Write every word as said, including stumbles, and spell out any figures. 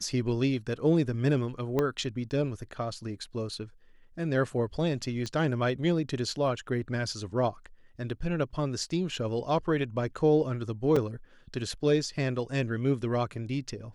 He believed that only the minimum of work should be done with a costly explosive, and therefore planned to use dynamite merely to dislodge great masses of rock, and depended upon the steam shovel operated by coal under the boiler to displace, handle, and remove the rock in detail.